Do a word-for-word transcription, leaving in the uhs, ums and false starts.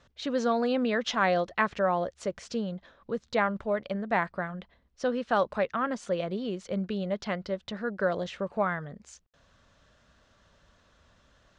She was only a mere child, after all, at sixteen, with Downport in the background, so he felt quite honestly at ease in being attentive to her girlish requirements.